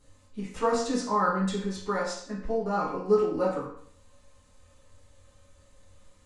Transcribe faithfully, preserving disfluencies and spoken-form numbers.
He thrust his arm into his breast and pulled out a little lever.